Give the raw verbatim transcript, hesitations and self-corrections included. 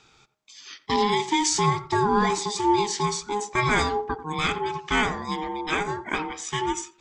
El edificio tuvo a sus inicios instalado un popular mercado denominado Almacenes